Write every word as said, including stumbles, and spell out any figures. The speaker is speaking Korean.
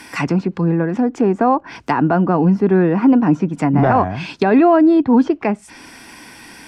가정식 보일러를 설치해서 난방과 온수를 하는 방식이잖아요. 네. 연료원이 도시가스